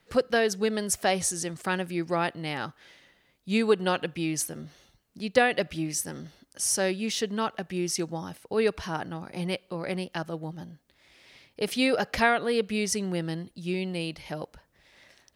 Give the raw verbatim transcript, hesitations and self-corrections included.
put those women's faces in front of you right now, you would not abuse them. You don't abuse them. So you should not abuse your wife or your partner or any, or any other woman. If you are currently abusing women, you need help.